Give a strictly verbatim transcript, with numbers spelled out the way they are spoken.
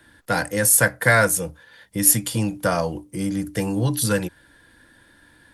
Tá, essa casa, esse quintal, ele tem outros animais.